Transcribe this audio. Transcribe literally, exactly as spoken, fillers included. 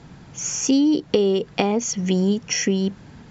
C A S V three